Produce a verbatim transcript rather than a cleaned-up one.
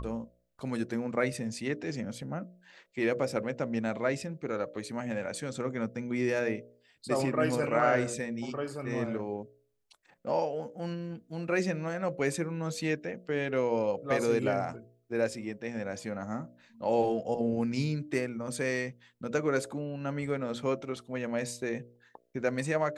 pronto, como yo tengo un Ryzen siete, si no estoy mal, quería pasarme también a Ryzen, pero a la próxima generación, solo que no tengo idea de, O sea, de si un es mejor Ryzen nueve, Ryzen, un Ryzen Intel nueve. o... No, un, un, un Ryzen nueve no puede ser uno siete, pero, La pero de la, siguiente. de la siguiente generación, ajá. O, o un Intel, no sé. ¿No te acuerdas que un amigo de nosotros, cómo se llama este? Que también se llama